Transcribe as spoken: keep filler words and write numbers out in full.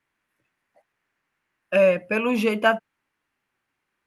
É, pelo jeito, a